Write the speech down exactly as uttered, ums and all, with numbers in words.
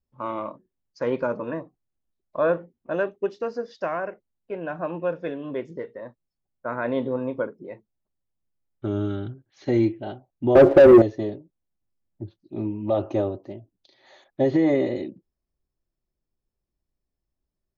हाँ, सही कहा तुमने। और मतलब कुछ तो सिर्फ स्टार के नाम पर फिल्म बेच देते हैं, कहानी ढूंढनी पड़ती है। हाँ, सही कहा। बहुत सारे ऐसे वाक्य होते हैं वैसे।